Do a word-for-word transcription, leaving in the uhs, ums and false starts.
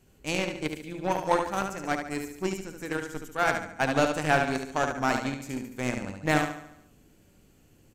And if you want more content like this, please consider subscribing. I'd love to have you as part of my YouTube family. Now,